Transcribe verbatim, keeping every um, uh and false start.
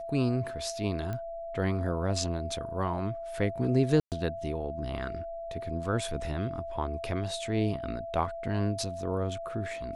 Queen Christina, during her residence at Rome, frequently visited the old man to converse with him upon chemistry and the doctrines of the Rosicrucians.